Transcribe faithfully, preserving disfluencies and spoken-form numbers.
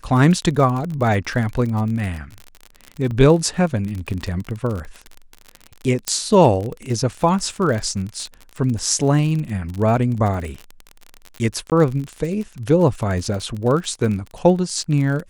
climbs to God by trampling on man. It builds heaven in contempt of earth. Its soul is a phosphorescence from the slain and rotting body. Its fervent faith vilifies us worse than the coldest sneer